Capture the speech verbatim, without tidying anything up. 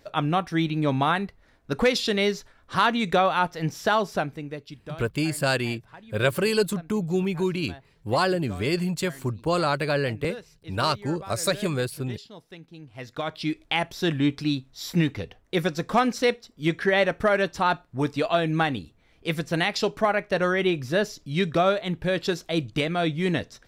I'm not reading your mind. The question is, how do you go out and sell something that you don't ప్రతిసారి రెఫరీల చుట్టూ గుమిగూడి వాళ్ళని వేధించే football ఆటగాళ్ళంటే నాకు అసహ్యం వేస్తుంది. Traditional thinking has got you absolutely snookered. If it's a concept, you create a prototype with your own money. If it's an actual product that already exists, you go and purchase a demo unit.